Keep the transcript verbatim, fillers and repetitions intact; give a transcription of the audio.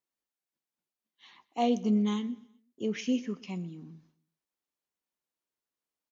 Ay d-nnan iwet-it ukamyun.